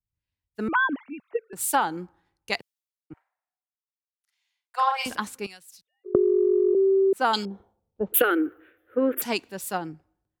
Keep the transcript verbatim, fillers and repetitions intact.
The, the Son gets... God is asking us to... Son, the Son, who'll take the Son?